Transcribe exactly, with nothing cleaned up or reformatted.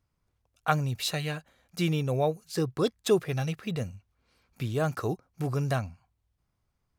आंनि फिसाइया दिनै न'आव जोबोद जौ फेनानै फैदों। बियो आंखौ बुगोनदां।